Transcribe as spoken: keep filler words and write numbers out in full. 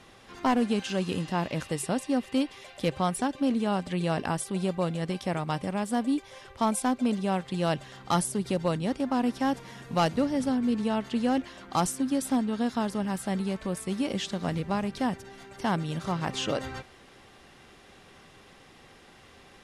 برای اجرای این طرح اختصاص یافته که پانصد میلیارد ریال از سوی بنیاد کرامت رضوی، پانصد میلیارد ریال از سوی بنیاد برکت و دو هزار میلیارد ریال از سوی صندوق قرض الحسنی توسعه اشتغالی برکت تامین خواهد شد.